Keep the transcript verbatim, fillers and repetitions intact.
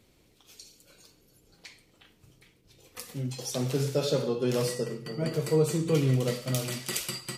S-a încălzit așa vreo doi la sută. Hai că folosim tot limul ăsta.